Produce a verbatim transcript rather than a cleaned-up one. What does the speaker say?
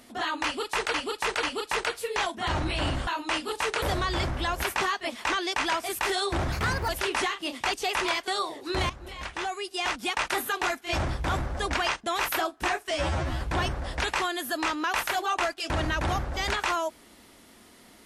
About me, what you, what you, what you, what you, what you know about me? About me, what you, what you, my lip gloss is popping, my lip gloss is cool. All the boys keep jocking, they chase me after Mac, L'Oreal, yep, cause I'm worth it. Oh, the weight on so perfect. Wipe the corners of my mouth so I work it when I walk down the hall.